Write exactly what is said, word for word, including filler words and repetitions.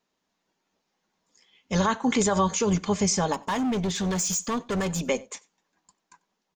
Elle raconte les aventures du professeur La Palme et de son assistant Thomas Dibet.